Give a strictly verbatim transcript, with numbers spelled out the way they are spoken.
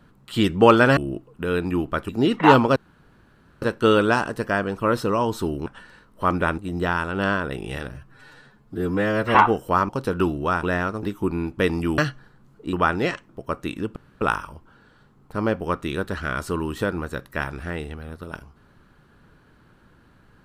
ขีดบนแล้วนะเดินอยู่ปัจจุบันนิดเดียวมันก็จะเกินแล้วจะกลายเป็นคอเลสเตอรอลสูงความดันกินยาแล้วนะอะไรอย่างเงี้ยนะหรือแม้กระทั่งพวกความก็จะดูว่าแล้วตั้งที่คุณเป็นอยู่อีกวันเนี้ยปกติหรือเปล่าถ้าไม่ปกติก็จะหาโซลูชันมาจัดการให้ใช่ไหมครับตัวหลัง